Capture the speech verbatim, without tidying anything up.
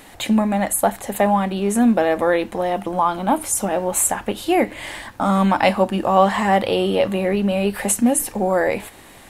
two more minutes left if I wanted to use them, but I've already blabbed long enough, so I will stop it here. Um, I hope you all had a very Merry Christmas, or